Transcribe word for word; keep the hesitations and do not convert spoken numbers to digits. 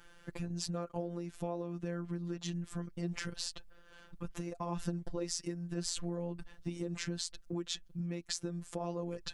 Americans not only follow their religion from interest, but they often place in this world the interest which makes them follow it.